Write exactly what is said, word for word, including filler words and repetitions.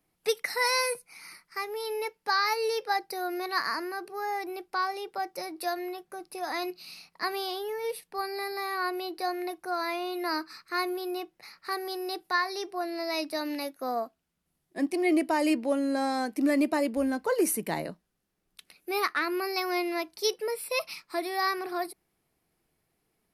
Because हामी नेपालीबाट हो मेरो आमा बुवा नेपालीबाट जन्मेको थियो अनि हामी इंग्लिश बोल्नलाई हामी जन्मेको हैन हामी ने हामी नेपाली बोल्नलाई जन्मेको अनि तिमीले नेपाली बोल्न तिमीलाई नेपाली बोल्न कसले सिकायो मेरो आमाले when my kid must say हजुर आमा हजुर